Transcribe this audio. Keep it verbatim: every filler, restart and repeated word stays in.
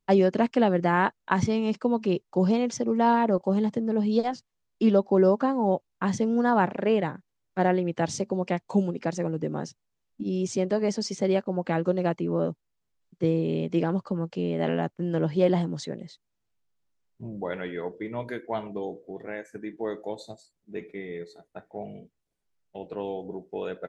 Hay otras que la verdad hacen es como que cogen el celular o cogen las tecnologías y lo colocan o hacen una barrera para limitarse como que a comunicarse con los demás. Y siento que eso sí sería como que algo negativo de, digamos, como que de la tecnología y las emociones. Bueno, yo opino que cuando ocurre ese tipo de cosas, de que, o sea, estás con otro grupo de